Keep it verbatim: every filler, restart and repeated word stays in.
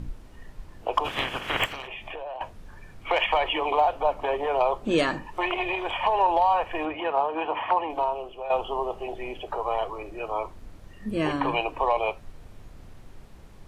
Of course, he was a fresh-faced, uh, fresh-faced young lad back then, you know. Yeah. But he, he was full of life. He, you know, he was a funny man as well. Some of the things he used to come out with, you know. Yeah. He'd come in and put on a